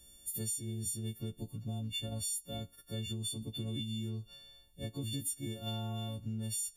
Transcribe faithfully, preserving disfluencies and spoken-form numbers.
Jste si zvykli, pokud mám čas, tak každou sobotu nový díl, jako vždycky, a dnes